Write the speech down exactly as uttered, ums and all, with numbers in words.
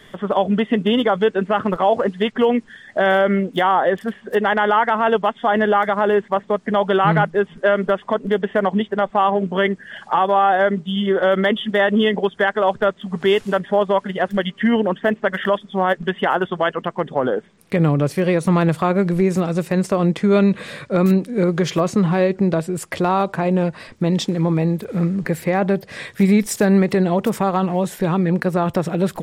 dass es auch ein bisschen weniger wird in Sachen Rauchentwicklung. Ähm, ja, es ist in einer Lagerhalle, was für eine Lagerhalle ist, was dort genau gelagert mhm. ist, ähm, das konnten wir bisher noch nicht in Erfahrung bringen. Aber ähm, die äh, Menschen werden hier in Großberkel auch dazu gebeten, dann vorsorglich erstmal die Türen und Fenster geschlossen zu halten, bis hier alles soweit unter Kontrolle ist. Genau, das wäre jetzt noch meine Frage gewesen. Also Fenster und Türen ähm, äh, geschlossen halten, das ist klar, keine Menschen im Moment ähm, gefährdet. Wie sieht's denn mit den Autofahrern aus? Wir haben eben gesagt, dass alles